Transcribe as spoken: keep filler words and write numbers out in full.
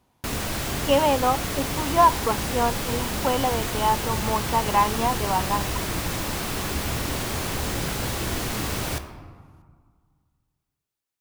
Quevedo estudió actuación en la Escuela de Teatro Mocha Graña de Barranco.